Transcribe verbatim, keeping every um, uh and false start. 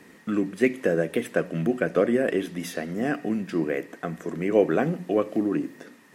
L'objecte d'aquesta convocatòria és dissenyar un joguet amb formigó blanc o acolorit.